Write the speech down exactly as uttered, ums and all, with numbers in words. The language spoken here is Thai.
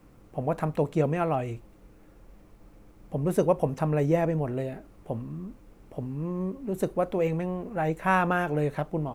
ผมก็ทำโตเกียวไม่อร่อยอีกผมรู้สึกว่าผมทำอะไรแย่ไปหมดเลยอะผมผมรู้สึกว่าตัวเองแม่งไร้ค่ามากเลยครับคุณหมอ